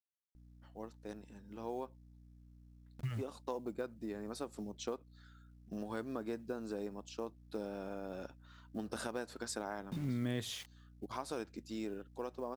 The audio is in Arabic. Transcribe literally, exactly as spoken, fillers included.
حوار تاني يعني اللي هو في إمم. أخطاء بجد، يعني مثلًا في ماتشات مهمة جدًا زي ماتشات آآ منتخبات في كأس العالم مثلًا، ماشي. وحصلت كتير، الكورة تبقى